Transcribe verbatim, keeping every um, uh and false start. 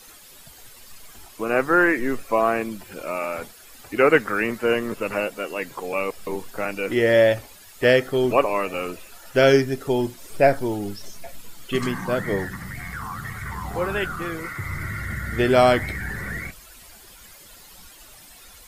Whenever you find, uh, you know the green things that ha that like glow, kind of. Yeah, they're called. What are those? Those are called Savills. Jimmy Savile. What do they do? They like.